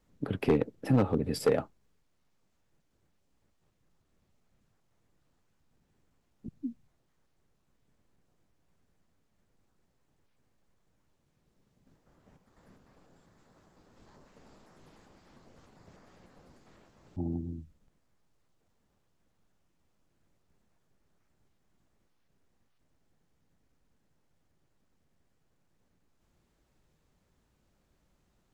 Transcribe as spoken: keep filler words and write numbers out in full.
그렇게 생각하게 됐어요. 음,